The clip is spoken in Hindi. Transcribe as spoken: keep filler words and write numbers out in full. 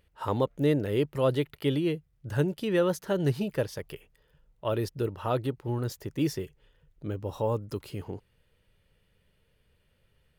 हम अपने नए प्रोजेक्ट के लिए धन की व्यवस्था नहीं कर सके और इस दुर्भाग्यपूर्ण स्थिति से मैं बहुत दुखी हूँ।